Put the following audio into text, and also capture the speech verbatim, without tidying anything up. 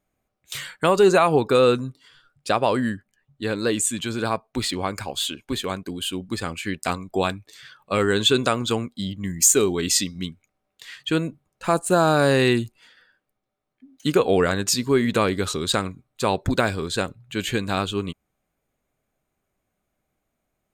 然后这个家伙跟贾宝玉也很类似，就是他不喜欢考试，不喜欢读书，不想去当官，而人生当中以女色为性命。就他在一个偶然的机会遇到一个和尚叫布袋和尚，就劝他说你